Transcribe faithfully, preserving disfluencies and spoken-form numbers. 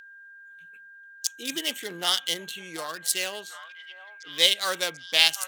Even if you're not into yard sales, they are the best